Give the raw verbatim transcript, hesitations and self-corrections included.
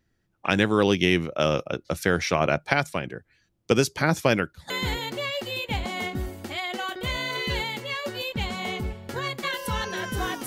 I never really gave a, a, a fair shot at Pathfinder, but this Pathfinder